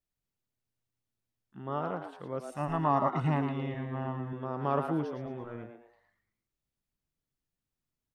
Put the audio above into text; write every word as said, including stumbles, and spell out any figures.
ما اعرفش بس انا ما أعرف- يعني ما ما ما اعرفوش عموما يعني.